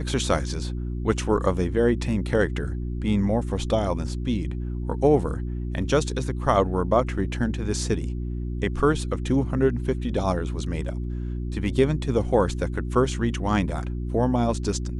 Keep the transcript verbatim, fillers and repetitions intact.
exercises, which were of a very tame character, being more for style than speed, were over, and just as the crowd were about to return to the city, a purse of two hundred fifty dollars was made up, to be given to the horse that could first reach Wyandotte, four miles distant.